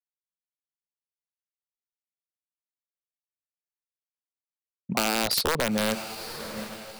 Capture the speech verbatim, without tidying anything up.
まあ、そうだね。